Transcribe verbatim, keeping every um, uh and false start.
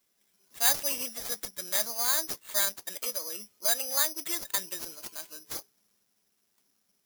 Firstly, he visited the Netherlands, France and Italy, learning languages and business methods.